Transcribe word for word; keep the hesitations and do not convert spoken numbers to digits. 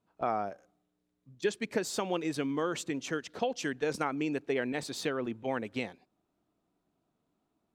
uh, just because someone is immersed in church culture does not mean that they are necessarily born again.